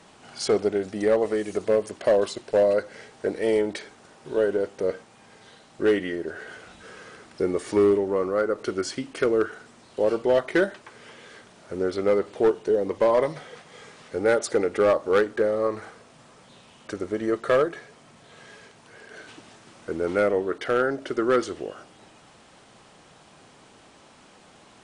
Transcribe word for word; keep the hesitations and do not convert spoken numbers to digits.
so that it would be elevated above the power supply and aimed right at the radiator. Then the fluid will run right up to this heat killer water block here, and there's another port there on the bottom, and that's going to drop right down to the video card, and then that'll return to the reservoir.